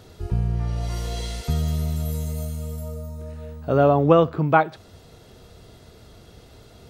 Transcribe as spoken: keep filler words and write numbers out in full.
Hello and welcome back to